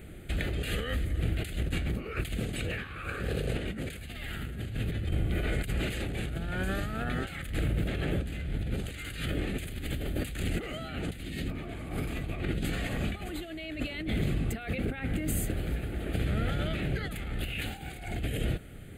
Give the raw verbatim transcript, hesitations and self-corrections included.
What was your name again? Target practice?